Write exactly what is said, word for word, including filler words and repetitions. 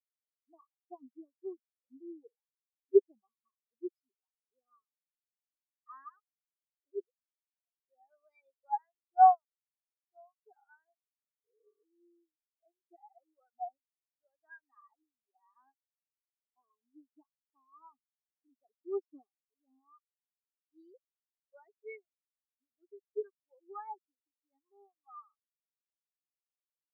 马上就要过生日了，你怎么还不起来呀？啊？各位观众，刚才，嗯，刚才我们说到哪里呀？哦，你小花，你在说什么呀？咦，博士，你不是去了国外主持节目吗？